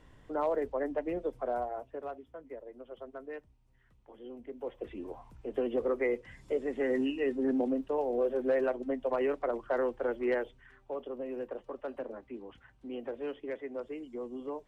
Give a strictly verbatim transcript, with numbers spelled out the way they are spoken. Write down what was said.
Una hora y cuarenta minutos para hacer la distancia Reynosa-Santander, pues es un tiempo excesivo. Entonces yo creo que ese es el, es el momento, o ese es el argumento mayor para buscar otras vías, otros medios de transporte alternativos. Mientras eso siga siendo así, yo dudo